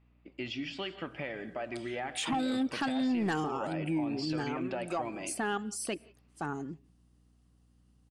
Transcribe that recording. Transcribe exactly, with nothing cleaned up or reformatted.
is usually prepared by the reaction of potassium chloride on sodium dichromate.